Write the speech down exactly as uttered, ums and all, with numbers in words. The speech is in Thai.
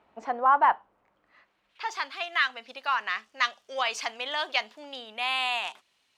ฉันว่าแบบถ้าฉันให้นางเป็นพิธีกรนะนางอวยฉันไม่เลิกยันพรุ่งนี้แน่